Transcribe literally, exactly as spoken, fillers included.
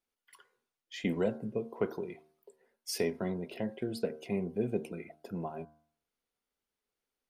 She read the book quickly, savoring the characters that came vividly to mind.